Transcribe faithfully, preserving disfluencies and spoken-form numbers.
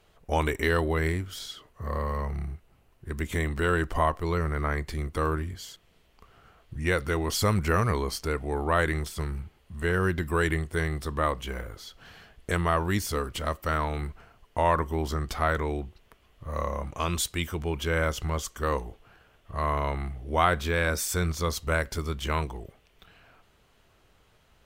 on the airwaves. Um, it became very popular in the nineteen thirties. Yet there were some journalists that were writing some very degrading things about jazz. In my research, I found articles entitled um, Unspeakable Jazz Must Go, um, Why Jazz Sends Us Back to the Jungle.